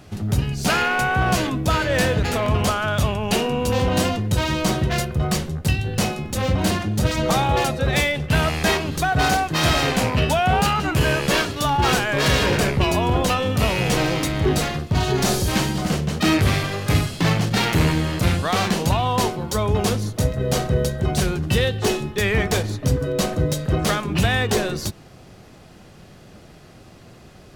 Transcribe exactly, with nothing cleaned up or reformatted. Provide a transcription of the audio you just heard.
Somebody to call my own, 'cause it ain't nothing better than the world to live his life all alone. From log rollers to ditch diggers, from beggars